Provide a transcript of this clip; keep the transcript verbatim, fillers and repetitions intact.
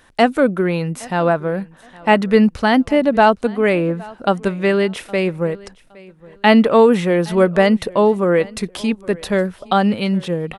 Evergreens, however, had been planted about the grave of the village favorite, and osiers were bent over it to keep the turf uninjured.